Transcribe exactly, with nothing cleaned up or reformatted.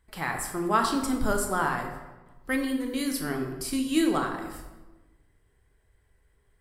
Cast from Washington Post Live, bringing the newsroom to you live.